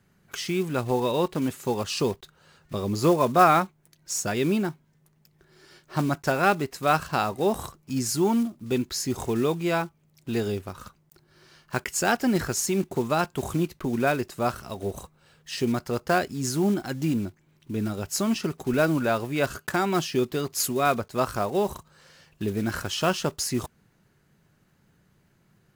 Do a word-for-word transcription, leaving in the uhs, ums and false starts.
תקשיב להוראות המפורשות. ברמזור הבא, סע ימינה. המטרה בטווח הארוך, איזון בין פסיכולוגיה לרווח. הקצאת הנכסים קובעת תוכנית פעולה לטווח ארוך, שמטרתה איזון עדין בין הרצון של כולנו להרוויח כמה שיותר תשואה בטווח הארוך, לבין החשש הפסיכולוגי